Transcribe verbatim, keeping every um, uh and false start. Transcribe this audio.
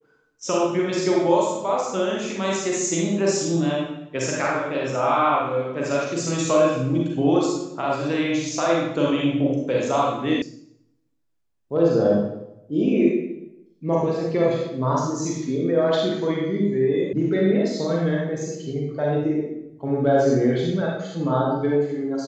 São filmes que eu gosto bastante, mas que é sempre assim, né? Essa carga pesada, apesar de que são histórias muito boas, às vezes a gente sai também um pouco pesado deles. Pois é. E uma coisa que eu acho massa desse filme, eu acho que foi viver de premiações, né? Nesse filme, porque a gente, como brasileiro, a gente não é acostumado a ver um filme nacional